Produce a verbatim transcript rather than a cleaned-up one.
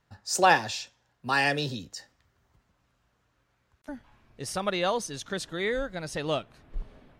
slash Miami Heat. Is somebody else, is Chris Greer going to say, look,